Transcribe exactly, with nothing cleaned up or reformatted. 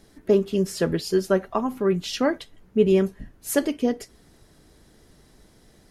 banking services like offering short, medium, syndicate